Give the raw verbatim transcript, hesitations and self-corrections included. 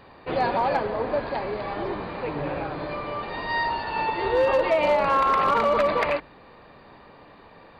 就係可能老得滯啊，唔識啊。好嘢啊！